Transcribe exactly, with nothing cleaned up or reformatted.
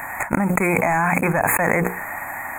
Men det er i hvert fald et